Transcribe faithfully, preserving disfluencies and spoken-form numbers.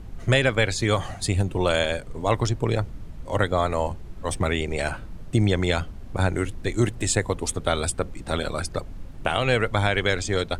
Meidän versio, siihen tulee valkosipulia, oreganoa, rosmariinia, timjamia, vähän yrtti, yrttisekoitusta tällaista italialaista. Tämä on vähän eri versioita.